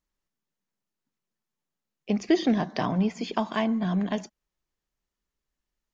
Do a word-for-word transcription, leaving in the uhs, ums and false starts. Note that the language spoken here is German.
Inzwischen hat Downey sich auch einen Namen als